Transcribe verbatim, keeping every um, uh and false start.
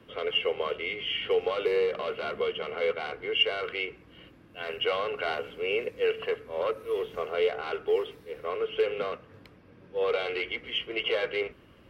شمالی، شمال آذربایجان‌های غربی و شرقی، زنجان، قزوین، ارتفاعات استان‌های البرز، تهران و سمنان بارندگی پیش بینی کردیم